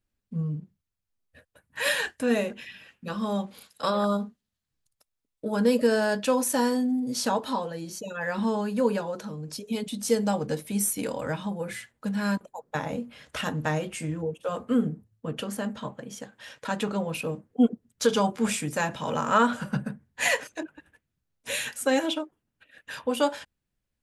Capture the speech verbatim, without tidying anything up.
嗯，对，然后嗯。我那个周三小跑了一下，然后又腰疼。今天去见到我的 physio，然后我是跟他坦白坦白局，我说嗯，我周三跑了一下，他就跟我说嗯，这周不许再跑了啊。所以他说，我说